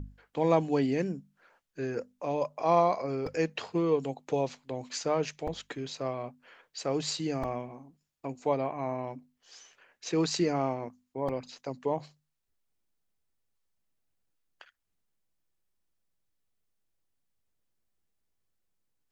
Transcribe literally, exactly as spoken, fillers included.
dans la moyenne euh, à, à, euh, être euh, donc pauvre. Donc ça, je pense que ça, ça a aussi un, donc voilà, un- c'est aussi un, voilà, c'est un point.